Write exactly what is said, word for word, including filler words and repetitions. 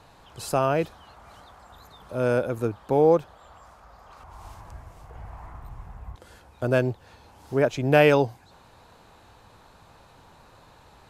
the side uh, of the board, and then we actually nail